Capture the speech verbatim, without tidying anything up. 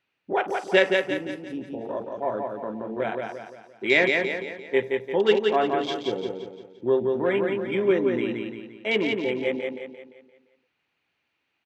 What sets these people apart from the rest? The answer, if, if fully understood, will bring you and me anything and